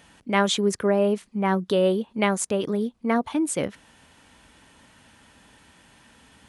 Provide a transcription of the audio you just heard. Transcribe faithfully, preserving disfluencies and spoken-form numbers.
Now she was grave, now gay, now stately, now pensive.